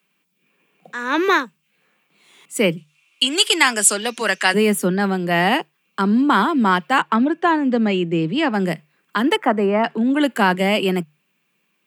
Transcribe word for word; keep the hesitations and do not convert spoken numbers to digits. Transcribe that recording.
ஆமா. சரி, இன்னைக்கு நாங்க சொல்ல போற கதைய சொன்னவங்க அம்மா மாதா அமிர்தானந்தமயி தேவி அவங்க. அந்த கதைய உங்களுக்காக எனக்கு